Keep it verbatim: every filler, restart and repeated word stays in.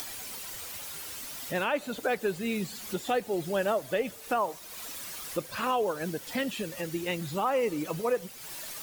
And I suspect as these disciples went out, they felt the power and the tension and the anxiety of what it